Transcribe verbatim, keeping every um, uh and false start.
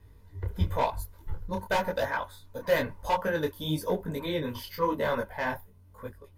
He paused, looked back at the house, but then pocketed the keys, opened the gate, and strode down the path quickly.